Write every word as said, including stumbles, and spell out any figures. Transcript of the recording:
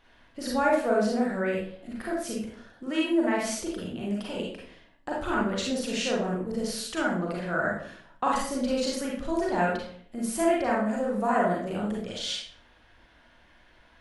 His wife rose in a hurry and curtsied, leaving the knife sticking in the cake, upon which Mister Sherwin, with a stern look at her, ostentatiously pulled it out and set it down rather violently on the dish.